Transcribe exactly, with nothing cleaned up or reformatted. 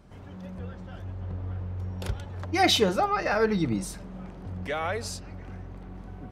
Yaşıyoruz ama ya ölü gibiyiz. Guys,